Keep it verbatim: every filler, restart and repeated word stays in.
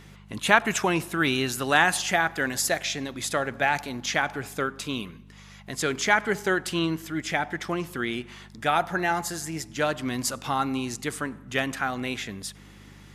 And chapter twenty-three is the last chapter in a section that we started back in chapter thirteen. And so in chapter thirteen through chapter twenty-three, God pronounces these judgments upon these different Gentile nations.